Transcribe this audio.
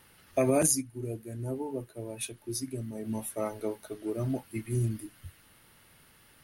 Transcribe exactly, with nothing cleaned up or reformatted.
abaziguraga na bo bakabasha kuzigama ayo mafaranga bakaguramo ibindi